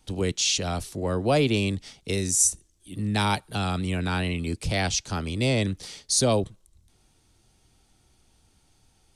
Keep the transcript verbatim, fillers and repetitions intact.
which uh, for Whiting is not, um, you know, not any new cash coming in. So